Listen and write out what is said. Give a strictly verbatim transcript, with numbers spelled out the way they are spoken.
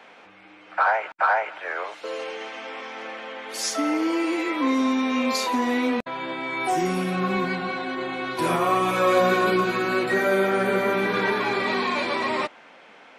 I, I do. See me changing darker.